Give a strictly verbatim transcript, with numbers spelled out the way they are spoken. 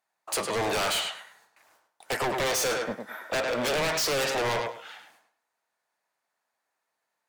Co potom děláš? Jako úplně se relaxuješ nebo...